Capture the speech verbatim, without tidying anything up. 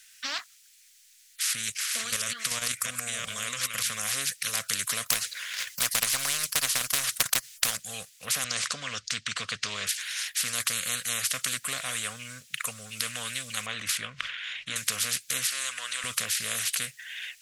Sí, él actúa ahí como uno de los personajes. La película pues me parece muy interesante, es porque o, o sea, no es como lo típico que tú ves, sino que en, en esta película había un como un demonio, una maldición, y entonces ese demonio lo que hacía es que